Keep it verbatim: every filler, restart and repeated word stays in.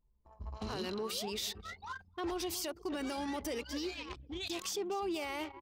Ale musisz. A może w środku będą motylki? Jak się boję!